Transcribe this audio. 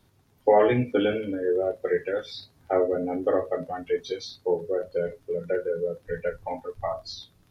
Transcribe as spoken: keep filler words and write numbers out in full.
Falling film evaporators have a number of advantages over their flooded evaporator counterparts.